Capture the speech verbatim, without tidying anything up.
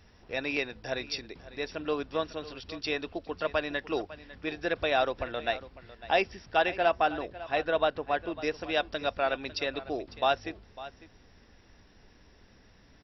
NIA నిర్ధారించింది. దేశంలో విధ్వంసం సృష్టించేందుకు కుట్ర పన్నినట్లు వీరిద్దరిపై ఆరోపణలున్నాయి. ఐసిస్ కార్యకలాపాలను హైదరాబాద్ తో పాటు దేశవ్యాప్తంగా ప్రారంభించేందుకు బాసిత్